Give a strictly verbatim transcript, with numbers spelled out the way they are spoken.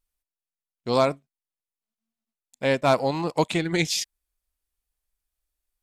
Diyorlar. Evet abi onu, o kelime hiç